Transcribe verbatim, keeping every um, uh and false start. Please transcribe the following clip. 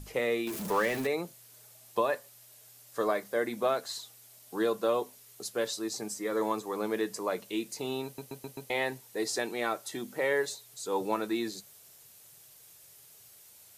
K branding, but for like thirty bucks, real dope, especially since the other ones were limited to like eighteen. And they sent me out two pairs, so one of these